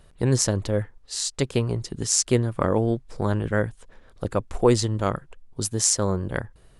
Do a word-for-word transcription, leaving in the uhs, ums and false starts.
In the center, sticking into the skin of our old planet Earth like a poison dart, was the cylinder.